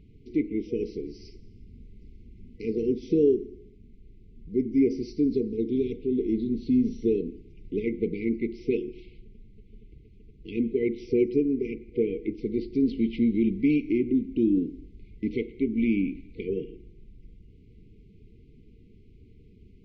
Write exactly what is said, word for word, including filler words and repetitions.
resources, and also with the assistance of multilateral agencies uh, like the bank itself, I am quite certain that uh, it's a distance which we will be able to effectively cover.